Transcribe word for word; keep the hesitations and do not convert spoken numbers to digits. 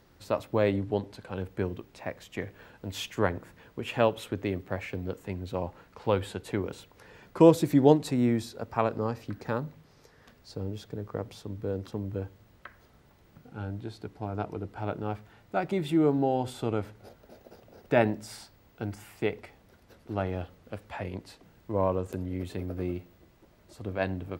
So that's where you want to kind of build up texture and strength, which helps with the impression that things are closer to us. Of course, if you want to use a palette knife, you can. So I'm just going to grab some burnt umber and just apply that with a palette knife. That gives you a more sort of dense and thick layer of paint rather than using the sort of end of a